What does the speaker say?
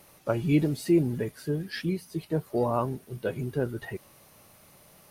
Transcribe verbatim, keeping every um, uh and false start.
Bei jedem Szenenwechsel schließt sich der Vorhang und dahinter wird hell.